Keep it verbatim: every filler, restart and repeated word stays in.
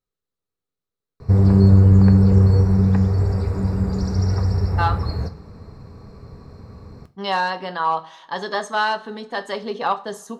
Ja. Ja, genau. Also, das war für mich tatsächlich auch das